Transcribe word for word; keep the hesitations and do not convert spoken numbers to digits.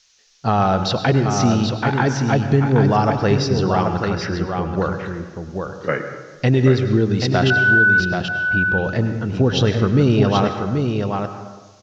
Um, so I didn't see. Um, so I I've, see I've been to a lot I've of places around the country around for work. For work, right? And it right. is really and special. It is really special people. And unfortunately for me, a lot of for me, a lot of